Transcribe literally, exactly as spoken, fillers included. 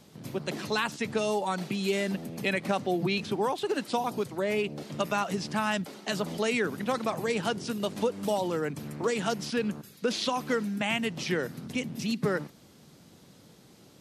with the Clásico on B N in a couple weeks. But we're also going to talk with Ray about his time as a player. We're going to talk about Ray Hudson, the footballer, and Ray Hudson, the soccer manager. Get deeper